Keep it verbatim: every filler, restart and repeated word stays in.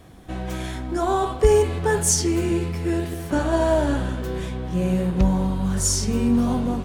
我必不是缺乏，耶和華是我目